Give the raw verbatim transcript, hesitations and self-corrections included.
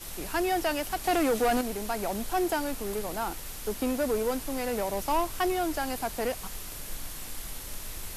한 위원장의 사퇴를 요구하는 이른바 연판장을 돌리거나 또 긴급 의원총회를 열어서 한 위원장의 사퇴를